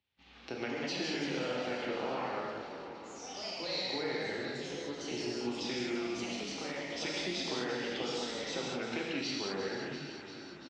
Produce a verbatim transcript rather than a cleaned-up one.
The magnitude of vector r squared is equal to sixty squared plus seven hundred fifty squared